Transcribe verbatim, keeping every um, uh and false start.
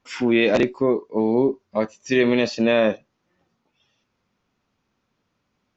yarapfuye ariko ubu aba atitiriwe muri National.